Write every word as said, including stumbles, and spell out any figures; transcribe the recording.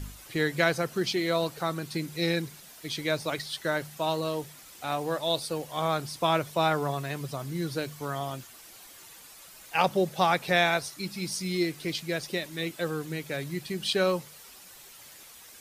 here. Guys, I appreciate you all commenting in. Make sure you guys like, subscribe, follow. Uh, we're also on Spotify. We're on Amazon Music. We're on Apple Podcasts, et cetera. In case you guys can't make ever make a YouTube show.